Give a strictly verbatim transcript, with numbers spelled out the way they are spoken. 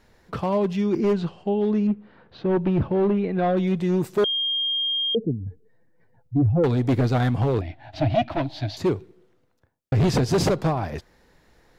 called you is holy, so be holy in all you do. For be holy because I am holy. So he quotes this too. But he says this applies.